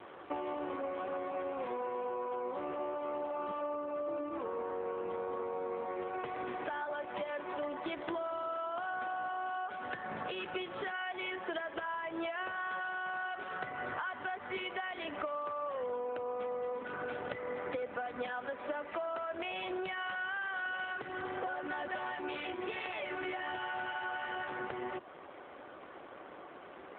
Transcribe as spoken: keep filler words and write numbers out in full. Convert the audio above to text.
Стало сердцу тепло, и печали, страдания отошли далеко. Ты поднял высоко меня, под ногами земля.